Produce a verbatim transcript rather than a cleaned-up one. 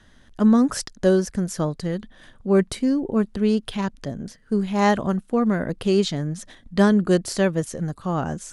Amongst those consulted were two or three captains who had on former occasions done good service in the cause.